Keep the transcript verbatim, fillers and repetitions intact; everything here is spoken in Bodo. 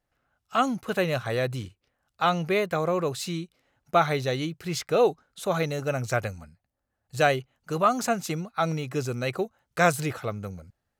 आं फोथायनो हाया दि आं बे दावराव-दावसि, बाहायजायै फ्रिजखौ सहायनो गोनां जादोंमोन, जाय गोबां सानसिम आंनि गोजोन्नायखौ गाज्रि खालामदोंमोन!